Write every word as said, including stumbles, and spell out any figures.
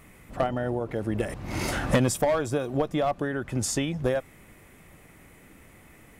primary work every day. And as far as the, what the operator can see, they have